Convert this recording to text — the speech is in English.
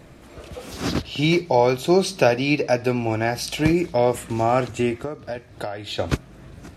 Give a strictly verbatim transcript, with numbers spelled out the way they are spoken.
He also studied at the monastery of Mar Jacob at Kayshum.